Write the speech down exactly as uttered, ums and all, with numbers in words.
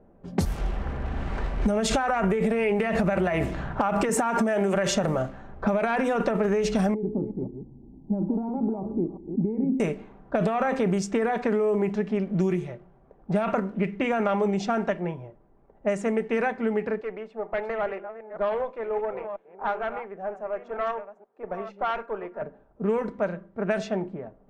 नमस्कार, आप देख रहे हैं इंडिया खबर लाइव। आपके साथ मैं अनुव्रत शर्मा। खबर आ रही है उत्तर प्रदेश के हमीरपुर से। ठकुराना ब्लॉक के बेरी से कदौरा के बीच तेरह किलोमीटर की दूरी है, जहां पर गिट्टी का नामो निशान तक नहीं है। ऐसे में तेरह किलोमीटर के बीच में पड़ने वाले गांवों के लोगों ने आगामी विधानसभा चुनाव के बहिष्कार को लेकर रोड पर प्रदर्शन किया।